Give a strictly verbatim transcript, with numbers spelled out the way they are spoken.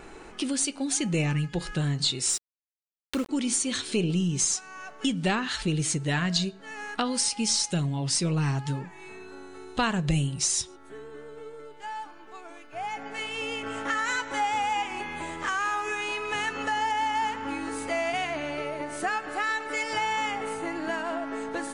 que você considera importantes. Procure ser feliz e dar felicidade aos que estão ao seu lado. Parabéns!